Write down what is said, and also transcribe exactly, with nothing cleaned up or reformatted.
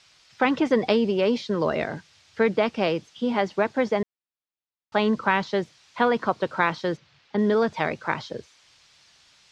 Frank is an aviation lawyer. For decades, he has represented plane crashes, helicopter crashes, and military crashes.